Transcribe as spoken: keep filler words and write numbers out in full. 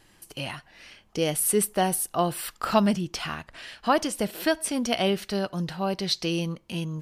Er, der Sisters of Comedy Tag. Heute ist der vierzehnter elfter und heute stehen in